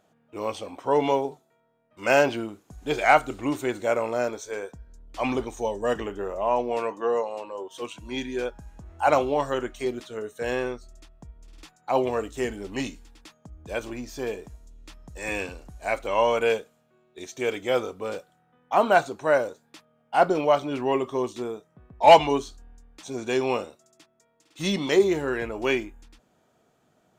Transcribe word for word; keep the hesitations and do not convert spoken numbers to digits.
doing some promo. Mind you, this after Blueface got online and said, I'm looking for a regular girl. I don't want a girl on no social media. I don't want her to cater to her fans. I want her to cater to me. That's what he said. And after all that, they still together. But I'm not surprised. I've been watching this roller coaster almost since day one. He made her in a way